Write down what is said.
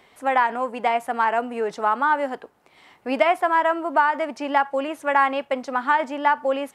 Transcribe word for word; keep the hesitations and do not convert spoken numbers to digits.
વડાનો વિદાય સમારંભ યોજવામાં આવ્યો હતો। વિદાય સમારંભ બાદ જિલ્લા પોલીસ વડાને પંચમહાલ જિલ્લા પોલીસ